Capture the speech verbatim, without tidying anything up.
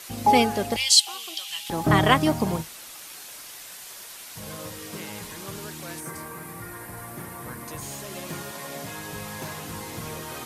cento tres punto catro a Radio Común.